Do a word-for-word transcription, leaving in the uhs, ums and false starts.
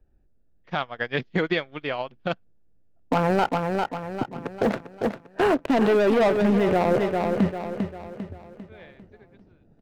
看吧，感觉有点无聊的。完了完了完了完了完了！看这个又要看睡着了睡着了睡着了。